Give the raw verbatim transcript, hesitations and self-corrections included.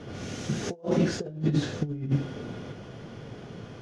forty cent is free.